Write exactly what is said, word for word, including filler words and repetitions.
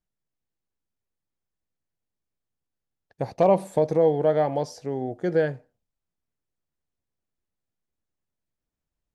احترف فترة ورجع مصر وكده يعني.